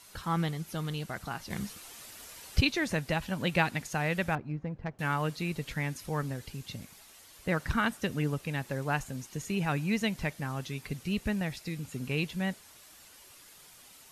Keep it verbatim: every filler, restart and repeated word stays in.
common in so many of our classrooms. Teachers have definitely gotten excited about using technology to transform their teaching. They are constantly looking at their lessons to see how using technology could deepen their students' engagement